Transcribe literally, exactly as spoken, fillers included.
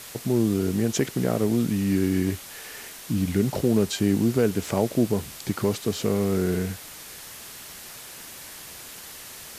op mod mere end seks milliarder ud i, øh, i lønkroner til udvalgte faggrupper. Det koster så øh,